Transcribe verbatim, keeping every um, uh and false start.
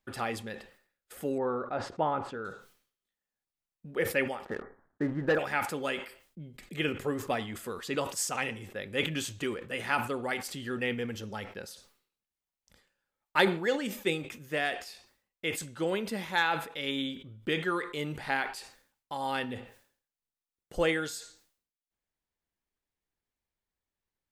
advertisement for a sponsor if they want to. They don't have to like get it approved by you first. They don't have to sign anything. They can just do it. They have the rights to your name, image, and likeness. I really think that it's going to have a bigger impact on players